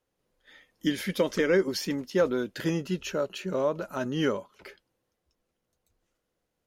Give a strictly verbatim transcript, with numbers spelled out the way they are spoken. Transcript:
Il fut enterré au cimetière de Trinity Churchyard à New York.